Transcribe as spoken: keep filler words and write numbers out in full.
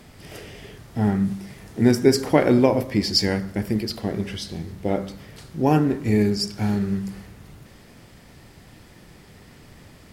Um, and there's there's quite a lot of pieces here. I, I think it's quite interesting. But one is um,